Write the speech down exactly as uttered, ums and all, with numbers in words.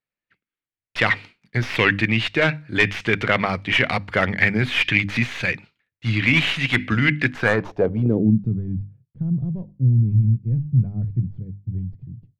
Tja, es sollte nicht der letzte dramatische Abgang eines Striezis sein. Die richtige Blütezeit der Wiener Unterwelt kam aber ohnehin erst nach dem Zweiten Weltkrieg.